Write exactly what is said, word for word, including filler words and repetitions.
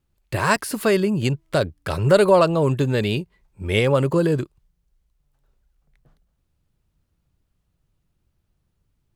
Tax filing ఇంత గందరగోళంగా ఉంటుందని మేమనుకోలేదు!